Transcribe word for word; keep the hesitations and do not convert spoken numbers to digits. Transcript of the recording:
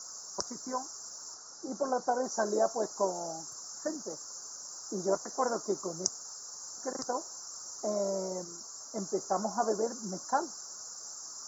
posición y por la tarde salía pues con gente. Y yo recuerdo que con este secreto eh, empezamos a beber mezcal.